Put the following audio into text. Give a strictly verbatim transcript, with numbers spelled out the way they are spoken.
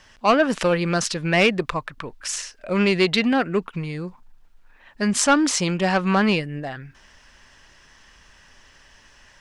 Oliver thought he must have made the pocketbooks, only they did not look new, and some seemed to have money in them.